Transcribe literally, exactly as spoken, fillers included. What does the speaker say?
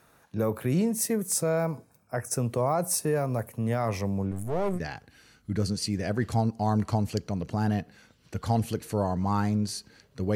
Для українців це акцентуація на княжому Львові. That who doesn't see that every con- armed conflict on the planet, the conflict for our minds,